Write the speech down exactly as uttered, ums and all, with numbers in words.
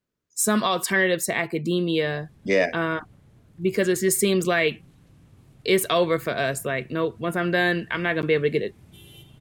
some alternative to academia. Yeah. Uh, because it just seems like it's over for us. Like, nope, once I'm done, I'm not going to be able to get it.